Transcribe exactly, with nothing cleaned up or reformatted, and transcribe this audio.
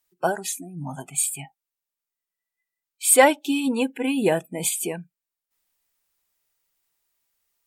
парусной молодости. Всякие неприятности.